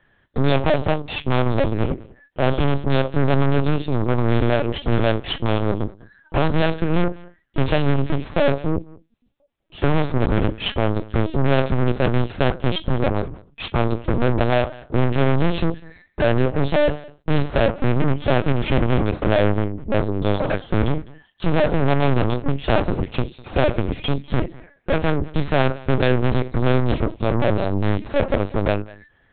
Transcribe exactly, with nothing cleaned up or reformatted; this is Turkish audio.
Bunu yaparken pişman olabilirim. Zaten bunu yaptığım zaman da diyorsun, bunu neyle yapmıştım, ben pişman oldum. Ama diğer türlü geçen yirmi iki saatin sürmesinde böyle pişmanlık duyuyorsun. Diğer türlü mesela bir iki saat geçtiği zaman pişmanlık duyuyorum. Daha önce olduğu için yani o saat bir saat değil, üç saate düşebilirim mesela evin bazında olarak söyleyeyim. Ki zaten zaman zaman üç saate düşecek, iki saate düşecek ki zaten bir saatte de evlenecek bunların da çok normal yani bir iki saat arasında ben